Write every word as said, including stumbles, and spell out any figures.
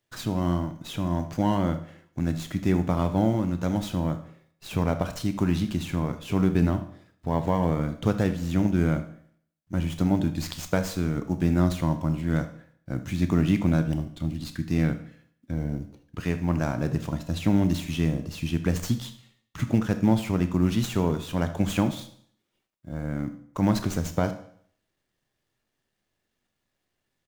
sur un, sur un point euh, qu'on a discuté auparavant, notamment sur, sur la partie écologique et sur, sur le Bénin, pour avoir euh, toi ta vision de, euh, bah justement de, de ce qui se passe euh, au Bénin sur un point de vue euh, plus écologique. On a bien entendu discuté euh, euh, brièvement de la, la déforestation, des sujets, des sujets plastiques, plus concrètement sur l'écologie, sur, sur la conscience. Euh, comment est-ce que ça se passe ?